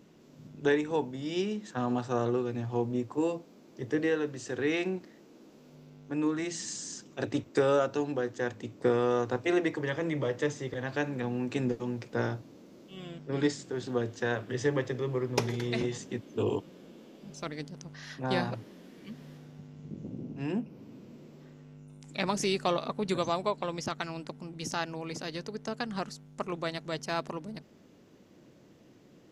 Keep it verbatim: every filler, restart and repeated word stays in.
Dari hobi sama masa lalu kan ya. Hobiku itu dia lebih sering menulis artikel atau membaca artikel, tapi lebih kebanyakan dibaca sih karena kan nggak mungkin dong kita Hmm. nulis terus baca. Biasanya baca dulu baru nulis gitu. Sorry kejatuh. Ya, Nah, hmm? emang sih kalau aku juga paham kok kalau misalkan untuk bisa nulis aja tuh kita kan harus perlu banyak baca, perlu banyak